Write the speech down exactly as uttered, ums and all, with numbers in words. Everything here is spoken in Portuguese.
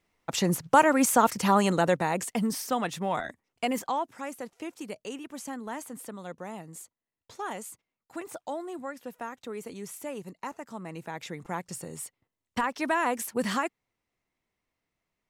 options, buttery soft Italian leather bags, and so much more. And is all priced at fifty to eighty percent less than similar brands. Plus, Quince only works with factories that use safe and ethical manufacturing practices. Pack your bags with high